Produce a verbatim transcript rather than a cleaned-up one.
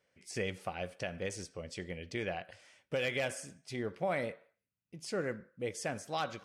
save five, ten basis points, you're going to do that. But I guess to your point, it sort of makes sense logically.